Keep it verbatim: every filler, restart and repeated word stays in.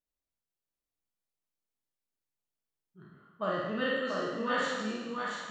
Olha, a primeira coisa que eu acho que